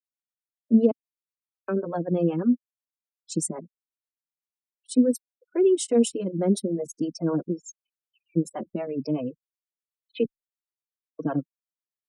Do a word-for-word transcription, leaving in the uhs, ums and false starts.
Yes, around eleven a.m., she said. She was pretty sure she had mentioned this detail at least times that very day. She pulled out of